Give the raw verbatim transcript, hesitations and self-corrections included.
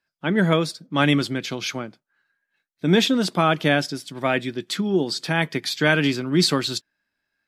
I'm your host. My name is Mitchell Schwint. The mission of this podcast is to provide you the tools, tactics, strategies, and resources